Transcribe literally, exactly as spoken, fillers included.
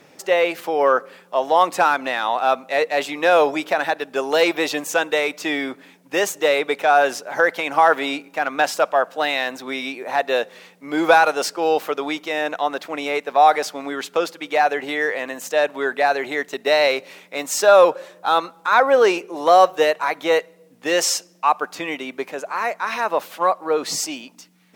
Day for a long time now. Um, as you know, we kind of had to delay Vision Sunday to this day because Hurricane Harvey kind of messed up our plans. We had to move out of the school for the weekend on the twenty-eighth of August when we were supposed to be gathered here, and instead we were gathered here today. And so um, I really love that I get this opportunity because I, I have a front row seat